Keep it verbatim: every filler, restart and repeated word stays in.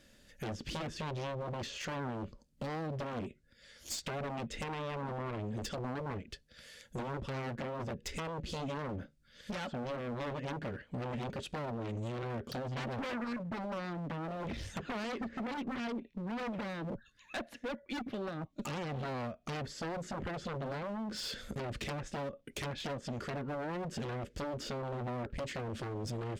as P S E G will be strong all day, starting at ten a.m. in the morning until midnight. The Empire goes at ten p.m. Yep. So we're, we're the anchor. We're the anchor sport line. You are close That's where we belong, Donnie. Right? Late night, real home. That's where we belong. I have uh, I have sold some personal belongings. I've cast out cashed out some credit rewards, and I've pulled some of our Patreon funds, and I've